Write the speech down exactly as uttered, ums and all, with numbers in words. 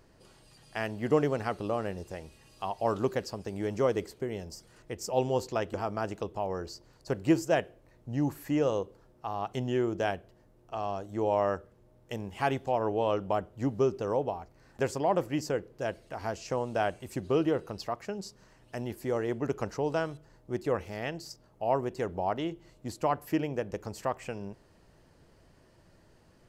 and you don't even have to learn anything uh, or look at something. You enjoy the experience. It's almost like you have magical powers. So it gives that new feel uh, in you that uh, you are in Harry Potter world, but you built the robot. There's a lot of research that has shown that if you build your constructions and if you are able to control them with your hands or with your body, you start feeling that the construction